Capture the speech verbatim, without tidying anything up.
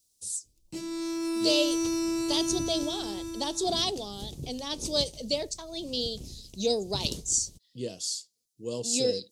They, that's what they want. That's what I want. And that's what they're telling me. You're right. Yes. Well said. You're,